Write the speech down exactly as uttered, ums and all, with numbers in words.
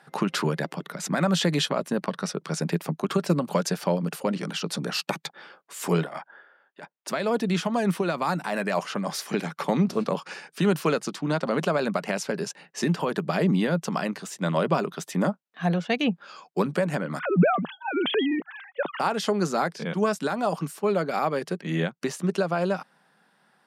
Kultur, der Podcast. Mein Name ist Shaggy Schwarz und der Podcast wird präsentiert vom Kulturzentrum Kreuz e V mit freundlicher Unterstützung der Stadt Fulda. Ja, zwei Leute, die schon mal in Fulda waren, einer, der auch schon aus Fulda kommt und auch viel mit Fulda zu tun hat, aber mittlerweile in Bad Hersfeld ist, sind heute bei mir. Zum einen Christina Neuber. Hallo Christina. Hallo Shaggy. Und Bernd Hemmelmann. Gerade schon gesagt, ja. Du hast lange auch in Fulda gearbeitet, ja. Bist mittlerweile